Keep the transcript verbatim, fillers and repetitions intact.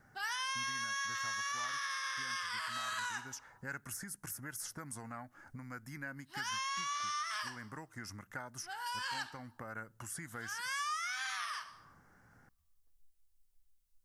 Medina deixava claro que antes de tomar medidas era preciso perceber se estamos ou não numa dinâmica de pico e lembrou que os mercados apontam para possíveis